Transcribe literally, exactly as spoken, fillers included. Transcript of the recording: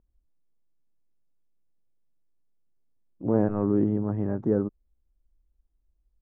Bueno, Luis, imagínate algo.